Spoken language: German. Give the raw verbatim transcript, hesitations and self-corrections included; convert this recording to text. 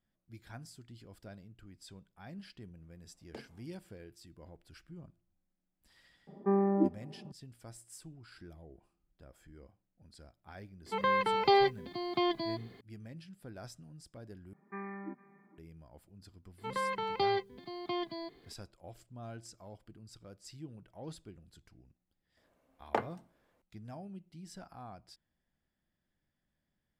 Wie kannst du dich auf deine Intuition einstimmen, wenn es dir schwerfällt, sie überhaupt zu spüren? Wir Menschen sind fast zu schlau dafür, unser eigenes Wohl zu erkennen. Denn wir Menschen verlassen uns bei der Lösung der Probleme auf unsere bewussten Gedanken. Das hat oftmals auch mit unserer Erziehung und Ausbildung zu tun. Aber genau mit dieser Art